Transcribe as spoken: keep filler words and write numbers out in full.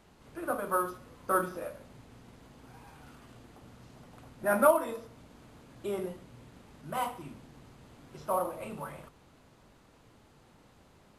Pick it up at verse thirty-seven. Now notice in Matthew, it started with Abraham.